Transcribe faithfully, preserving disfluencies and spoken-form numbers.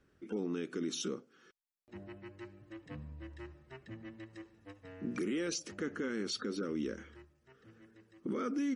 полное колесо. «Грест какая!» — сказал я. «Воды